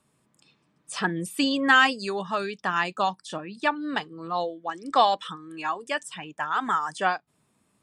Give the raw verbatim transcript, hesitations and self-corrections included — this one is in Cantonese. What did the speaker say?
陳師奶要去大角嘴恩明路搵個朋友一齊打麻雀